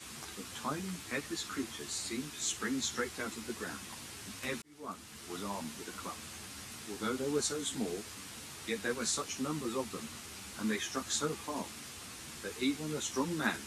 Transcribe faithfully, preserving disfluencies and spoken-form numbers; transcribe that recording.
The tiny, headless creatures seemed to spring straight out of the ground, and every one was armed with a club. Although they were so small, yet there were such numbers of them, and they struck so hard, that even a strong man